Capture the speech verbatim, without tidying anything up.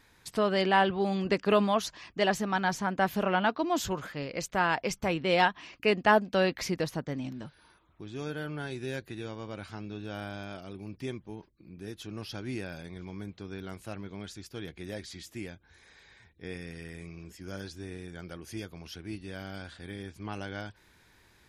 Esto del álbum de cromos de la Semana Santa ferrolana, ¿cómo surge esta, esta idea que tanto éxito está teniendo? Pues yo era una idea que llevaba barajando ya algún tiempo. De hecho, no sabía en el momento de lanzarme con esta historia que ya existía eh, en ciudades de, de Andalucía como Sevilla, Jerez, Málaga.